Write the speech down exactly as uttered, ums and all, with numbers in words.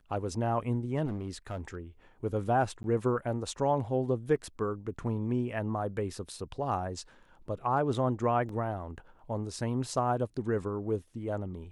I was now in the enemy's country, with a vast river and the stronghold of Vicksburg between me and my base of supplies, but I was on dry ground, on the same side of the river with the enemy.